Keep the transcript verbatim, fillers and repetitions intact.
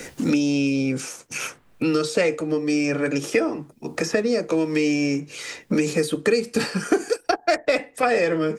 mi, no sé, como mi religión, o qué sería, como mi, mi Jesucristo, Spider-Man.